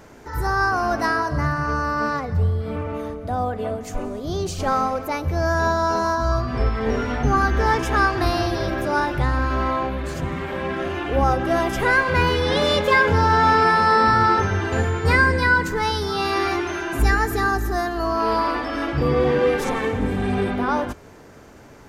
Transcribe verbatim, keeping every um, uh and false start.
走到哪里都流出一首赞歌，我歌唱每一座高山，我歌唱每一条河，袅袅炊烟，小小村落，路上一道。